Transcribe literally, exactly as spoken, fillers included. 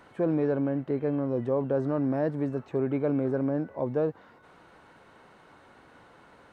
actual measurement taken on the job does not match with the theoretical measurement of the